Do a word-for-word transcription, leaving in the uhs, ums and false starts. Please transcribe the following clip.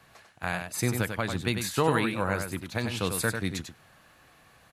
Uh, seems like quite a big story, or has the potential certainly to